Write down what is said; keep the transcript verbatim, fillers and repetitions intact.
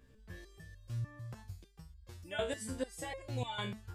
No, this is the second one.